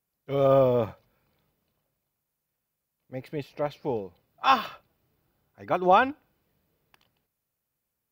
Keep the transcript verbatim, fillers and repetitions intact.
Uh, makes me stressful. Ah, I got one.